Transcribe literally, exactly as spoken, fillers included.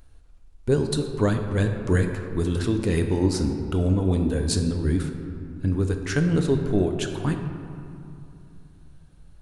Built of bright red brick with little gables and dormer windows in the roof, and with a trim little porch quite